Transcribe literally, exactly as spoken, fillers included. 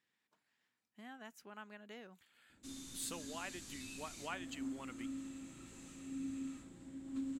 yeah, that's what I'm going to do. So why did you why, why did you want to be